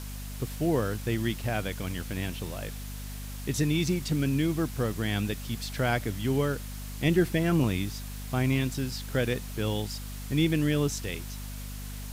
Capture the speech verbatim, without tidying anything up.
before they wreak havoc on your financial life. It's an easy-to-maneuver program that keeps track of your and your family's finances, credit, bills, and even real estate.